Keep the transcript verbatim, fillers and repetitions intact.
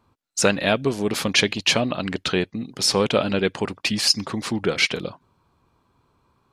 Sein Erbe wurde von Jackie Chan angetreten, bis heute einer der produktivsten Kung-Fu-Darsteller.